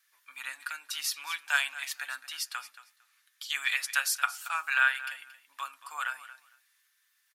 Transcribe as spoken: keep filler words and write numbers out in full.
Mi renkontis multajn esperantistojn, kiuj estas afablaj kaj bonkoraj.